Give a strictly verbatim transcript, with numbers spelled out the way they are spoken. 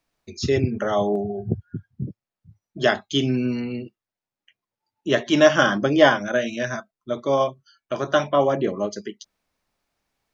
อย่างเช่นเราอยากกินอยากกินอาหารบางอย่างอะไรอย่างเงี้ยครับแล้วก็เราก็ตั้งเป้าว่าเดี๋ยวเราจะไป